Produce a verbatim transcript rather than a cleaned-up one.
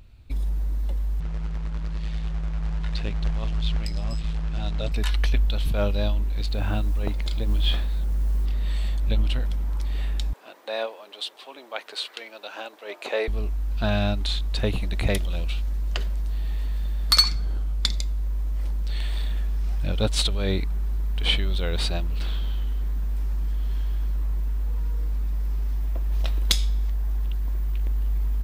Take the bottom spring off, and that little clip that fell down is the handbrake limit limiter. And now I'm just pulling back the spring on the handbrake cable and taking the cable out. Now that's the way the shoes are assembled.